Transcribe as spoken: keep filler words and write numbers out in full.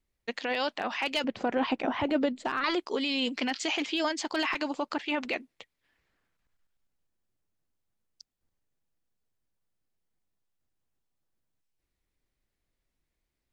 ذكريات او حاجة بتفرحك او حاجة بتزعلك، قولي لي يمكن اتسحل فيه وانسى كل حاجة بفكر فيها بجد.